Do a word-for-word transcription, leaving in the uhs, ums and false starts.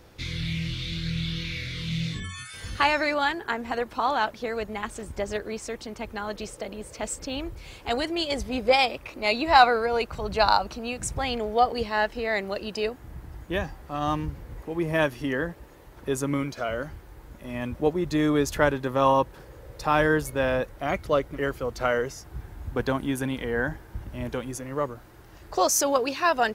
Hi everyone, I'm Heather Paul out here with NASA's Desert Research and Technology Studies test team, and with me is Vivek. Now you have a really cool job. Can you explain what we have here and what you do? Yeah, um, what we have here is a moon tire, and what we do is try to develop tires that act like air-filled tires but don't use any air and don't use any rubber. Cool, so what we have on